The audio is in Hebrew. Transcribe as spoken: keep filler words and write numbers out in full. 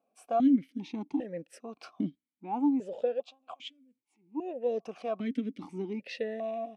סתם לפני שעתיים אמצוא אותו. ואז אני זוכרת שאני חושבת, סיבוב, או תלכי הביתה ותחזרי כש...